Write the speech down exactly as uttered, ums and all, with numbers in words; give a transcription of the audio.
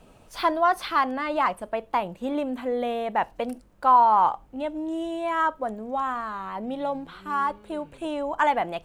ฉันว่าฉันน่ะอยากจะไปแต่งที่ริมทะเลแบบเป็นเกาะเงียบๆหวานๆมีลมพัดพลิ้วๆอะไรแบบเนี้ย